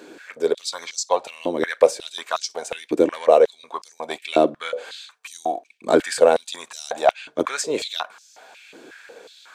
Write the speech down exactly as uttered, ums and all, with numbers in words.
delle persone che ci ascoltano, no? Magari appassionati di calcio, pensare di poter lavorare comunque per uno dei club più altisonanti in Italia, ma cosa significa